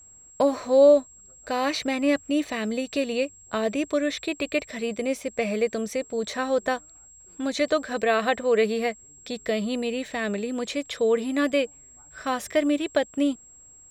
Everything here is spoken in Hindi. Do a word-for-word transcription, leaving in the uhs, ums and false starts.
ओहो! काश मैंने अपनी फैमिली के लिए "आदिपुरुष" की टिकट खरीदने से पहले तुमसे पूछा होता। मुझे तो घबराहट हो रही है कि कहीं मेरी फैमिली मुझे छोड़ ही न दे, खासकर मेरी पत्नी।